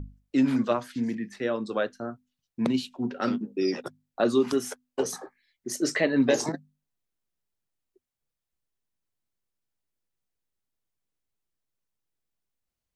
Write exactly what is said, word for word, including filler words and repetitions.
in Waffen, Militär und so weiter nicht gut angelegt. Also das, das, das ist kein Investment.